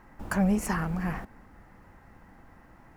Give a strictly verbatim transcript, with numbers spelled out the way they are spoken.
ครั้งที่สามค่ะ